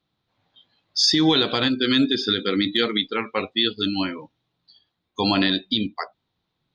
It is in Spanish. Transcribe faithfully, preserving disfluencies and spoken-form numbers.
Sewell aparentemente se le permitió arbitrar partidos de nuevo, como en el Impact!